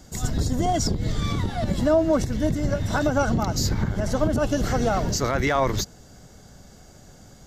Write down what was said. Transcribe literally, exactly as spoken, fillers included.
سداس شنو هو المشكل؟ بديت تحمل اغماس، يعني سوغ مش راكي الخضياور. صغار دياور